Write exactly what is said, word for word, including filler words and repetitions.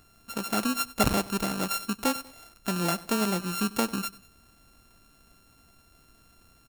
Rosaris per retirar les fites en l'acte de la visita